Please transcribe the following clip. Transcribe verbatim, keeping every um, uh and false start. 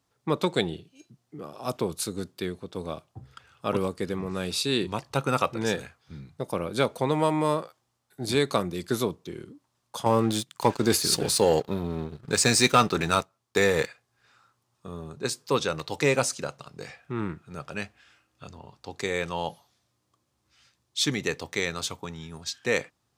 まあ、特に後を継ぐっていうことがあるわけでもないし、全くなかったですね。ね、うん、だからじゃあこのまま自衛官で行くぞっていう感覚ですよね。そうそう、うん、で潜水艦長になって、うん、で当時あの時計が好きだったんで、うん、なんかねあの時計の趣味で時計の職人をして、